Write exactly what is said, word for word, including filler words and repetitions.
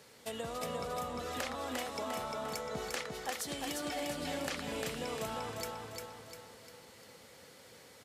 Hello, mutone kwa achi you you hello.